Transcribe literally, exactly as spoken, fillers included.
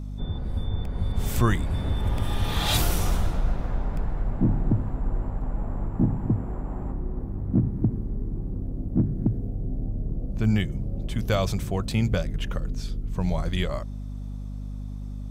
free. The new two thousand fourteen baggage carts from Y V R.